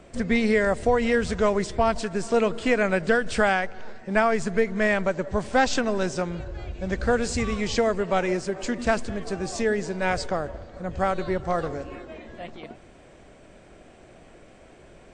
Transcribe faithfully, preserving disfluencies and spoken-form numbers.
To be here. Four years ago, we sponsored this little kid on a dirt track, and now he's a big man. But the professionalism and the courtesy that you show everybody is a true testament to the series in NASCAR, and I'm proud to be a part of it. Thank you.